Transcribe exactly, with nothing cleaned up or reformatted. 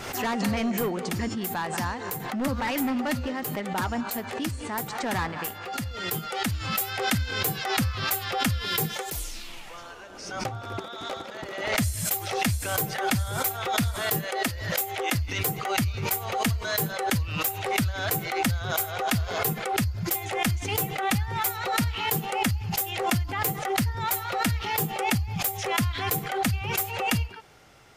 राजमैन road भदी बाजार। Mobile number तिहत्तर बावन छत्तीस साठ चौरानवे।